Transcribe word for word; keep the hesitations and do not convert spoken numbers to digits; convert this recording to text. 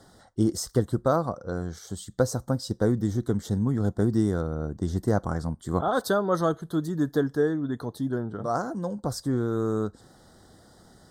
Et c'est quelque part, euh, je suis pas certain que s'il n'y ait pas eu des jeux comme Shenmue, il n'y aurait pas eu des, euh, des G T A par exemple, tu vois. Ah tiens, moi j'aurais plutôt dit des Telltale ou des Quantic Dream. Bah non, parce que